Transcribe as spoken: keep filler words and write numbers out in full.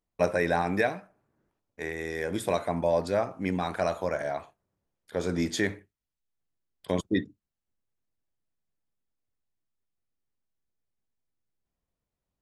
la Thailandia e ho visto la Cambogia, mi manca la Corea. Cosa dici? Consigli?